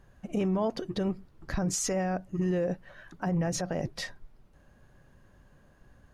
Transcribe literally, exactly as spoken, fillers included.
est morte d'un cancer le à Nazareth.